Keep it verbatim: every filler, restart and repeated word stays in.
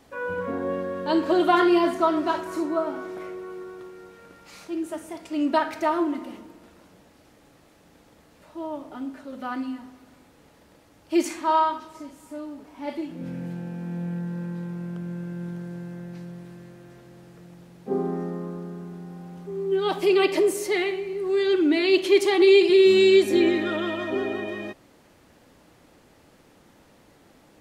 Uncle Vanny has gone back to work. Things are settling back down again. Poor Uncle Vanya. His heart is so heavy. Nothing I can say will make it any easier.